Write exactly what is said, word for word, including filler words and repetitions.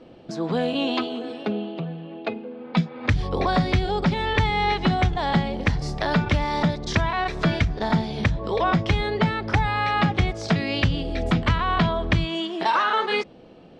away. Well, you can live your life stuck at a traffic light, walking down crowded streets. I'll be, I'll be